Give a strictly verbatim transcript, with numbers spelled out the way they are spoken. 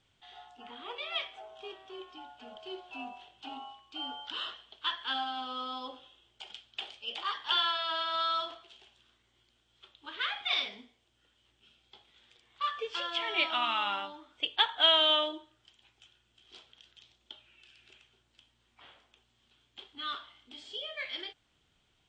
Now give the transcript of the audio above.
You got it? Do, do, do, do, do, do, do, do. Uh-oh. Hey, uh-oh. What happened? Uh-oh. Did she turn it off? Say, uh-oh. Now, does she ever imitate?